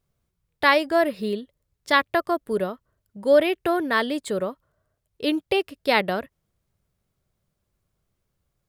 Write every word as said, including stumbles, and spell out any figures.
tiger heel, Chatakpur, ଗୋରେଟୋ ନାଲିଚୋର, intake cadre